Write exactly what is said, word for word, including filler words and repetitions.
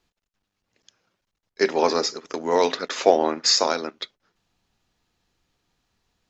It was as if the world had fallen silent.